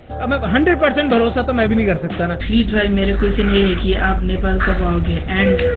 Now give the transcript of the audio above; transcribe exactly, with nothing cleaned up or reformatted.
अब मैं hundred percent भरोसा तो मैं भी नहीं कर सकता ना। प्लीज भाई मेरे क्वेश्चन ये है कि आप नेपाल कब आओगे एंड